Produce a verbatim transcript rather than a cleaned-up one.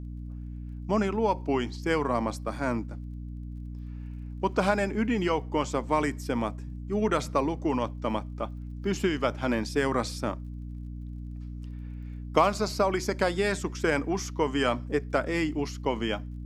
Moni luopui seuraamasta häntä. Mutta hänen ydinjoukkoonsa valitsemat, Juudasta lukuun ottamatta, pysyivät hänen seurassaan. Kansassa oli sekä Jeesukseen uskovia että ei-uskovia,